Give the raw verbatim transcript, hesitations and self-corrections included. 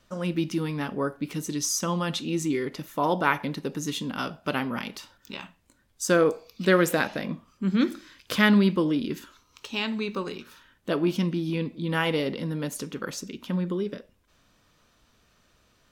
be doing that work because it is so much easier to fall back into the position of, but I'm right. Yeah. So there was that thing. Mm-hmm. Can we believe? Can we believe? That we can be un- united in the midst of diversity? Can we believe it?